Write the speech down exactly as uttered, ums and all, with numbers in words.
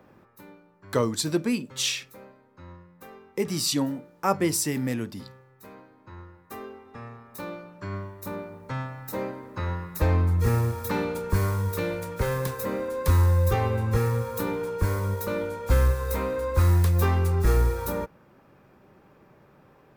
Go to the beach. Édition A B C Mélodie.